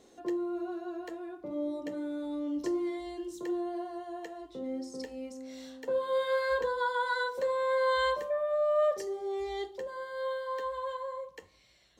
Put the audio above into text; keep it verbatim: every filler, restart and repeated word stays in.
Purple mountains, majesties, above the fruited land,